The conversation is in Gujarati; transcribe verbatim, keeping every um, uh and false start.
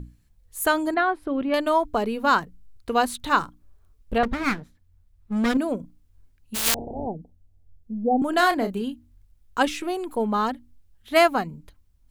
સંજ્ઞા સૂર્યનો પરિવાર ત્વષ્ટા, પ્રભાસ, મનુ, યમરાજ, યમુના નદી, અશ્વિનકુમાર, રેવંત.